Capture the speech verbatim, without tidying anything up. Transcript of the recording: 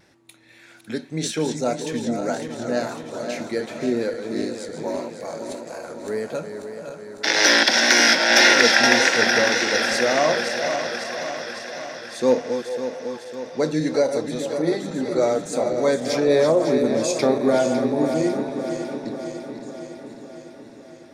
Let me show that to you right now. What you get here is more about the vibrator. Let me show that sound. So, what do you got on the screen? You got some WebGL with an histogram movie.